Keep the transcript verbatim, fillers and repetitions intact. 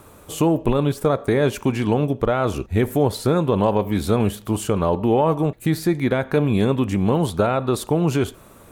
o plano estratégico de longo prazo, reforçando a nova visão institucional do órgão, que seguirá caminhando de mãos dadas com o gestor